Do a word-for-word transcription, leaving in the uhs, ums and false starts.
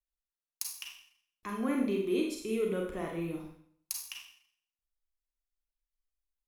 ang'wen dibich iyudo prariyo.